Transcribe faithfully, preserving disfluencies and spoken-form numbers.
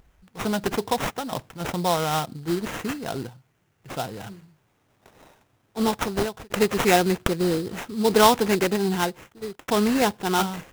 som inte får kosta något, men som bara blir fel i Sverige. Mm. Och något som vi också kritiserar mycket, vi moderater, tänker, det är den här likformigheten. Att